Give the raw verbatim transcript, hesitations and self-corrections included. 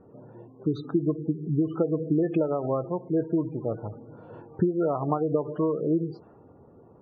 तो उसकी जो जो उसका जो प्लेट लगा हुआ था प्लेट टूट चुका था। फिर हमारे डॉक्टर एम्स